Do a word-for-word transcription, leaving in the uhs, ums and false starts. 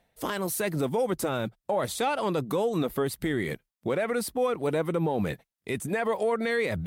final seconds of overtime, or a shot on the goal in the first period. Whatever the sport, whatever the moment, it's never ordinary at